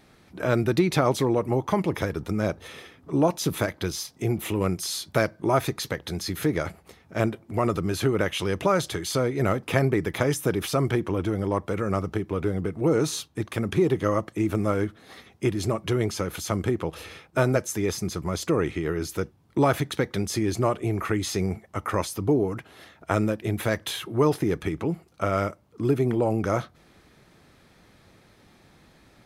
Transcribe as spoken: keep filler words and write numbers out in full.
And the details are a lot more complicated than that. Lots of factors influence that life expectancy figure, and one of them is who it actually applies to. So, you know, it can be the case that if some people are doing a lot better and other people are doing a bit worse, it can appear to go up even though it is not doing so for some people. And that's the essence of my story here, is that life expectancy is not increasing across the board, and that, in fact, wealthier people are living longer